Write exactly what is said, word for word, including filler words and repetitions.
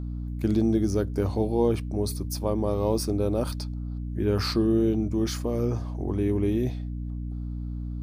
gelinde gesagt der Horror. Ich musste zweimal raus in der Nacht. Wieder schön Durchfall. Ole ole.